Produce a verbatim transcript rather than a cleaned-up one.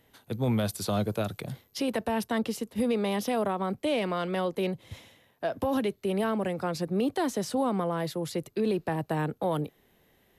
Et mun mielestä se on aika tärkeää. Siitä päästäänkin sitten hyvin meidän seuraavaan teemaan. Me oltiin, pohdittiin Jaamurin kanssa, että mitä se suomalaisuus sitten ylipäätään on.